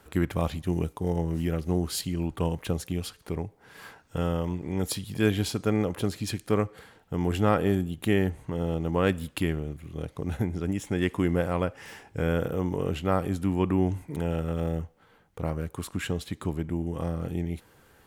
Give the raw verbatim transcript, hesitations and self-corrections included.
taky vytváří tu jako výraznou sílu toho občanského sektoru. Cítíte, že se ten občanský sektor možná i díky, nebo ne díky, jako za nic neděkujme, ale možná i z důvodu právě jako zkušenosti covidu a jiných